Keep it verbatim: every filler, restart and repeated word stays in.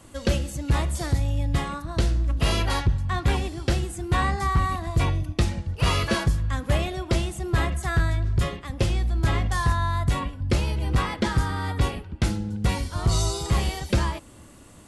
Wasting my time, you know. Give up. I'm really wasting my life. Give up. I'm really wasting my time. I'm giving my body, giving my body. Oh, if I